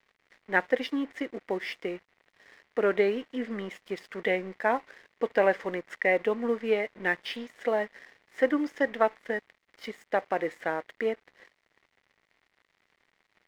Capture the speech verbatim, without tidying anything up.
na tržnici u pošty, prodej i v místě Studénka po telefonické domluvě na čísle sedm set dvacet tři sta padesát pět